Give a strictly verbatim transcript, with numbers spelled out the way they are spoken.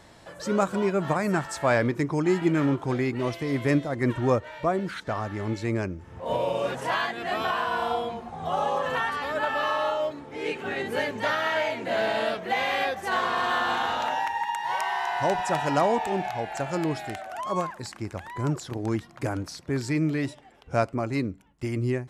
Sie machen ihre Weihnachtsfeier mit den Kolleginnen und Kollegen aus der Eventagentur beim Stadion singen. O Tannenbaum, o Tannenbaum, wie grün sind deine Blätter. Hauptsache laut und Hauptsache lustig. Aber es geht auch ganz ruhig, ganz besinnlich. Hört mal hin, den hier